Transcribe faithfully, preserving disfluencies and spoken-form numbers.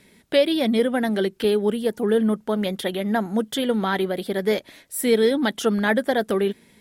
பெரிய நிறுவனங்களுக்கே உரிய தொழில்நுட்பம் என்ற எண்ணம் முற்றிலும் மாறி வருகிறது. சிறு மற்றும் நடுத்தர தொழில்